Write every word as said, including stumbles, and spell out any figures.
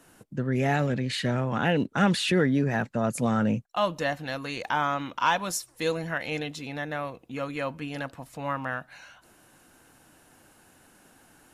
the reality show. I'm I'm sure you have thoughts, Lonnie. Oh, definitely. Um, I was feeling her energy, and I know Yo-Yo being a performer,